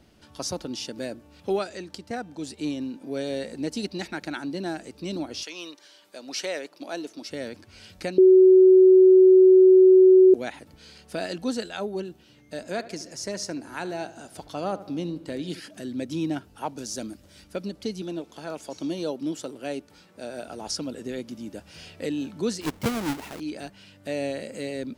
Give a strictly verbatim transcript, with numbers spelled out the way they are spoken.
خاصة الشباب. هو الكتاب جزئين، ونتيجة ان احنا كان عندنا اثنين وعشرين مشارك مؤلف مشارك كان واحد. فالجزء الأول ركز أساساً على فقرات من تاريخ المدينة عبر الزمن، فبنبتدي من القاهرة الفاطمية وبنوصل لغاية العاصمة الإدارية الجديدة. الجزء الثاني الحقيقة